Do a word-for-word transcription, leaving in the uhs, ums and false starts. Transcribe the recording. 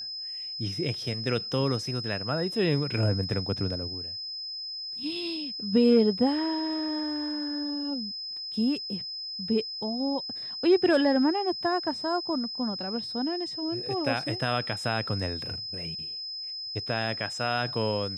Y engendró todos los hijos de la Armada. Y eso yo realmente lo encuentro una locura. ¿Verdad? ¿Qué es? Ve- oh. Oye, pero la hermana no estaba casada con, con otra persona en ese momento o algo Está, así. estaba casada con el rey. Estaba casada con